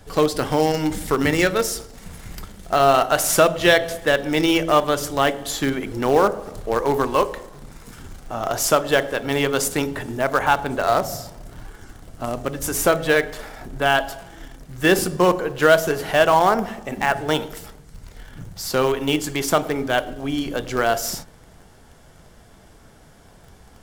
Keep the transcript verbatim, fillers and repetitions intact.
close to home for many of us, uh, a subject that many of us like to ignore or overlook, uh, a subject that many of us think could never happen to us, uh, but it's a subject that this book addresses head on and at length. So it needs to be something that we address